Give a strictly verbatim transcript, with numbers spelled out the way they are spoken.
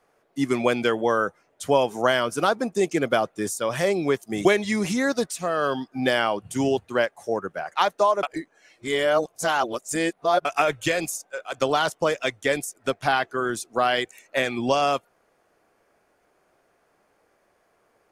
even when there were twelve rounds. And I've been thinking about this, so hang with me. When you hear the term now, dual threat quarterback, I've thought of, yeah, what's it against uh, the last play against the Packers, right? And Love